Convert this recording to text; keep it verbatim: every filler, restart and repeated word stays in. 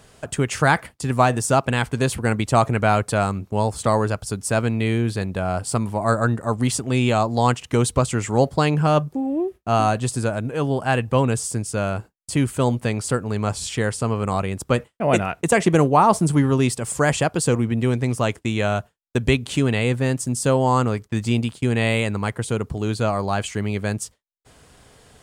to a trek to divide this up. And after this, we're going to be talking about, um, well, Star Wars Episode seven news and uh, some of our, our, our recently uh, launched Ghostbusters role-playing hub, uh, just as a, a little added bonus since uh, two film things certainly must share some of an audience. But oh, why it, not? It's actually been a while since we released a fresh episode. We've been doing things like the uh, the big Q and A events and so on, like the D and D Q and A and the Microsoda Palooza, our live streaming events.